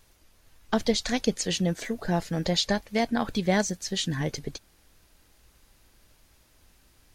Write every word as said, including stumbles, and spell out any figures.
Auf der Strecke zwischen dem Flughafen und der Stadt werden auch diverse Zwischenhalte bedient.